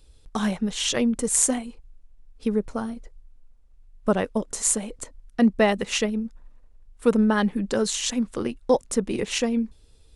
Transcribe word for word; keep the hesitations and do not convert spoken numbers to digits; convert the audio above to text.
"I am ashamed to say," he replied, "but I ought to say it, and bear the shame, for the man who does shamefully ought to be ashamed."